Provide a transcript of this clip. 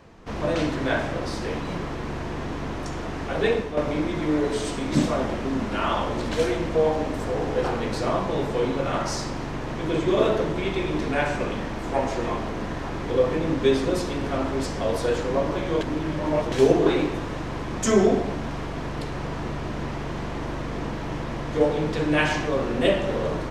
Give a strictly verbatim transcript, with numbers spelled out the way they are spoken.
on an international stage. I think what B B University is trying to do now is very important for, as an example for even us, because you are competing internationally from Sri Lanka. You are doing business in countries outside Sri Lanka, you are doing globally. Two, your international network